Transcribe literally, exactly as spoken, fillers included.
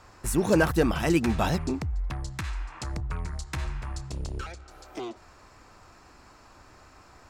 Suche nach dem heiligen Balken?